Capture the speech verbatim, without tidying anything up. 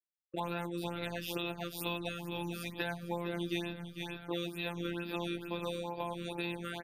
مادر بزرگش شده هفت سال در لوگ سیده بارم گرم گرم راضیم به رضای خدا و آماده مرگ